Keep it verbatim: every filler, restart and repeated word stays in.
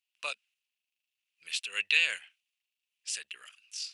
But, Mister Adair, said Durrance,